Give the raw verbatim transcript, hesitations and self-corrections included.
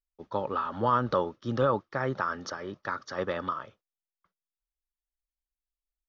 角南灣道見到有雞蛋仔格仔餅賣